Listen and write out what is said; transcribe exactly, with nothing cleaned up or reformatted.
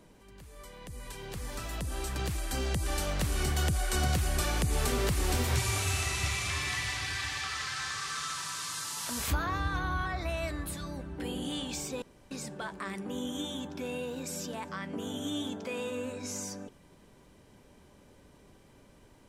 But I need this, yeah, I need this.